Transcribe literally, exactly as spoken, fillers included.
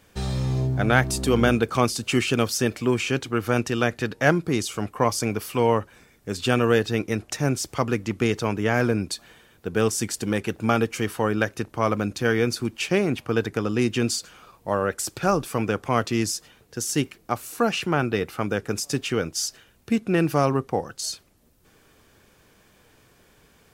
An act to amend the Constitution of Saint Lucia to prevent elected M Ps from crossing the floor is generating intense public debate on the island. The bill seeks to make it mandatory for elected parliamentarians who change political allegiance or are expelled from their parties to seek a fresh mandate from their constituents. Pete Ninval reports.